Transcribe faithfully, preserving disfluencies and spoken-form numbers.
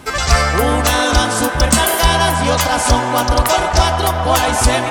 Una van super cargadas y otras son cuatro por cuatro, por ahí se